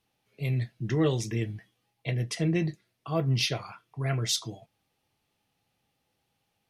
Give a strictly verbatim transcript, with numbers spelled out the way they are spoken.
in Droylsden and attended Audenshaw Grammar School.